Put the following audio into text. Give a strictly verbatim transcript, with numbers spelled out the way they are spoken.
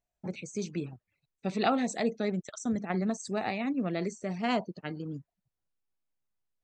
ما بتحسيش بيها. ففي الاول هسألك، طيب انت اصلا متعلمة السواقة يعني ولا لسه هتتعلمي؟